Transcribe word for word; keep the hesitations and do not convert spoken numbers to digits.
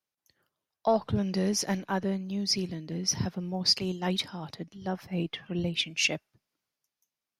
Aucklanders and other New Zealanders have a mostly light-hearted love-hate relationship.